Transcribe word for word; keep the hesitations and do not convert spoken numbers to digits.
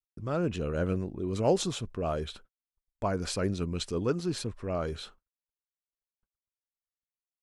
The manager evidently was also surprised by the signs of Mister Lindsay's surprise.